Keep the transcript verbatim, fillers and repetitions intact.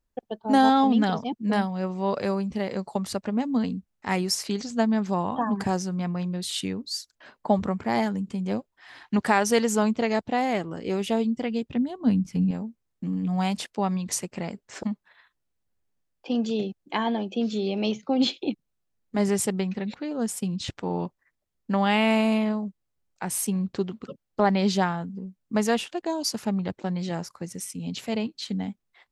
Pra tua avó Não, também, por não, exemplo? não. Eu vou, eu entre, eu compro só pra minha mãe. Aí os filhos da minha avó, no Tá. caso minha mãe e meus tios, compram pra ela, entendeu? No caso eles vão entregar pra ela. Eu já entreguei pra minha mãe, entendeu? Não é tipo amigo secreto. Entendi. Ah, não, entendi. É meio escondido. Mas vai ser bem tranquilo, assim, tipo, não é assim tudo planejado. Mas eu acho legal a sua família planejar as coisas assim. É diferente, né?